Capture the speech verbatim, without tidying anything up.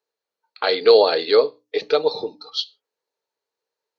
Ainhoa y yo estamos juntos.